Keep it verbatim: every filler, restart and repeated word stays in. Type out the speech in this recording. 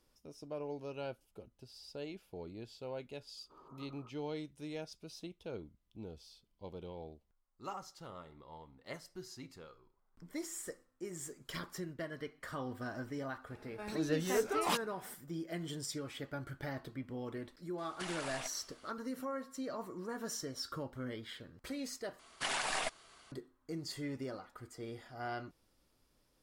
that's about all that I've got to say for you, so I guess you enjoyed the Esposito-ness of it all. Last time on Esposito. This is Captain Benedict Culver of the Alacrity. Please turn off the engines to your ship and prepare to be boarded. You are under arrest under the authority of Revisys Corporation. Please step into the Alacrity. Um...